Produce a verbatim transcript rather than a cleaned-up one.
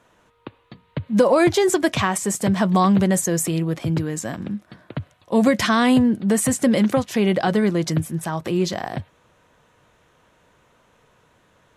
The origins of the caste system have long been associated with Hinduism. Over time, the system infiltrated other religions in South Asia.